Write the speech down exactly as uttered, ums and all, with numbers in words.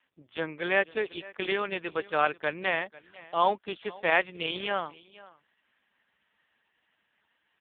जंगलै च इक्कले होने दे बचार कन्नै अ'ऊं किश सैह्ज नेईं आं।